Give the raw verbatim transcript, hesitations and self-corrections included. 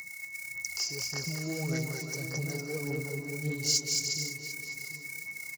Как можно так на ровном месте?